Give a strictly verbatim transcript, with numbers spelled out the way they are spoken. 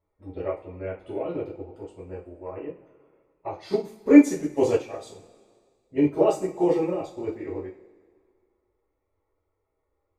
буде раптом не актуально, такого просто не буває. А Чуб, в принципі, поза часом. Він класний кожен раз, коли ти його від...